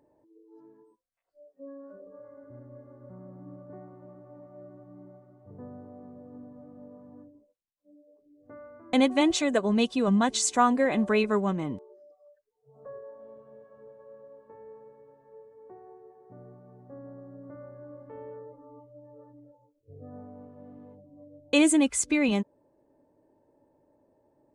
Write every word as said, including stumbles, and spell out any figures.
An adventure that will make you a much stronger and braver woman. It is an experience